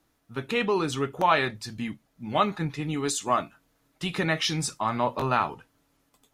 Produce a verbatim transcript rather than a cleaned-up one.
The cable is required to be one continuous run; T-connections are not allowed.